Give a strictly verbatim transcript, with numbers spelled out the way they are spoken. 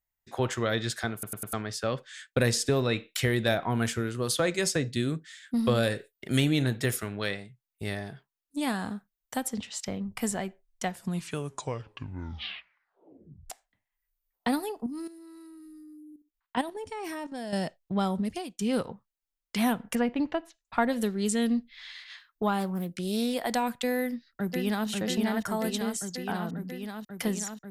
culture where I just kind of found myself, but I still like carry that on my shoulders as well. So I guess I do, mm-hmm. but maybe in a different way. Yeah. Yeah. That's interesting. Because I definitely feel the core. I don't think, mm, I don't think I have a, well, maybe I do. Damn. Because I think that's part of the reason why I want to be a doctor or be an obstetrician gynecologist. Or be an obstetrician.